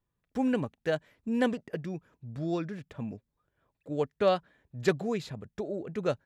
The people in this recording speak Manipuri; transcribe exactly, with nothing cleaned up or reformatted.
ꯄꯨꯝꯅꯃꯛꯇ ꯅꯃꯤꯠ ꯑꯗꯨ ꯕꯣꯜꯗꯨꯗ ꯊꯝꯃꯨ! ꯀꯣꯔꯠꯇ ꯖꯒꯣꯏ ꯁꯥꯕ ꯇꯣꯛꯎ ꯑꯗꯨꯒ